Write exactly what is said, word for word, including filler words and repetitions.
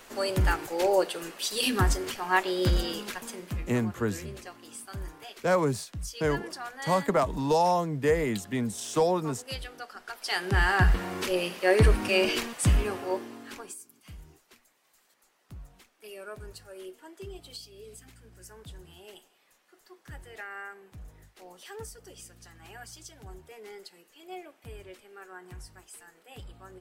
보인다고 좀 비에 맞은 병아리 같은 별명을 들린 적이 있었는데 That was, 지금 저는 talk about long days being sold in the 거기에 좀 더 가깝지 않나 네, 여유롭게 살려고 하고 있습니다. 네, 여러분 저희 펀딩해주신 상품 구성 중에 포토카드랑 어, 향수도 있었잖아요. 시즌 일 때는 저희 페넬로페를 테마로 한 향수가 있었는데 이번에